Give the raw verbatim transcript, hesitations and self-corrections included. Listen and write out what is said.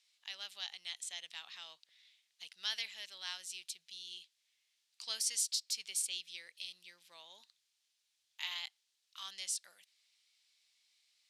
I love what Annette said about how, like, motherhood allows you to be closest to the Savior in your role at on this earth.